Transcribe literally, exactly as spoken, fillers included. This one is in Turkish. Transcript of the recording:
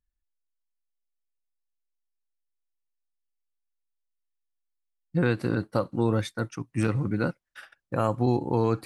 Evet, evet, tatlı uğraşlar çok güzel hobiler. Ya bu o,